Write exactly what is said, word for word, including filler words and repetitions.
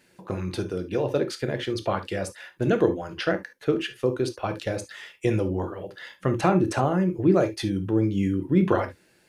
Welcome to the Gill Athletics Connections podcast, the number one track coach-focused podcast in the world. From time to time, we like to bring you rebroadcasts